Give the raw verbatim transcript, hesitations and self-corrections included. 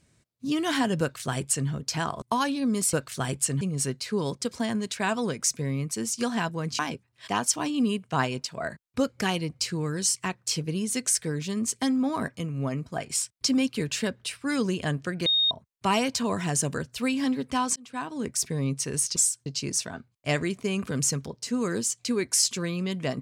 You know how to book flights and hotels. All your Missbook Flights and is a tool to plan the travel experiences you'll have once you arrive. That's why you need Viator. Book guided tours, activities, excursions, and more in one place to make your trip truly unforgettable. Viator has over three hundred thousand travel experiences to choose from. Everything from simple tours to extreme adventures.